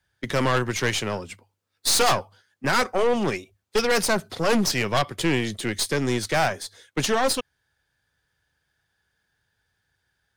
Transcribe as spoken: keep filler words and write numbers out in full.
become arbitration eligible. So, not only do the Reds have plenty of opportunity to extend these guys, but you're also